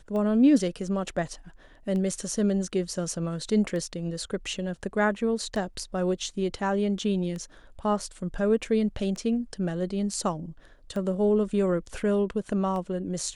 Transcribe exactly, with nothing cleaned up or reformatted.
The one on music is much better, and Mister Simmons gives us a most interesting description of the gradual steps by which the Italian genius passed from poetry and painting to melody and song, till the whole of Europe thrilled with the marvel and mystery